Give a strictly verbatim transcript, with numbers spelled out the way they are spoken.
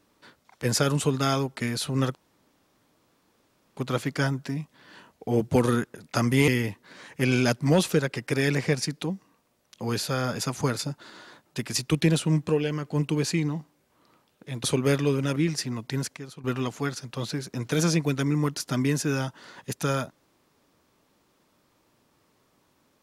pensar un soldado que es un narcotraficante, o por también la atmósfera que crea el ejército, o esa, esa fuerza, de que si tú tienes un problema con tu vecino, en resolverlo de una vil, sino tienes que resolverlo a la fuerza. Entonces, entre esas cincuenta mil muertes también se da esta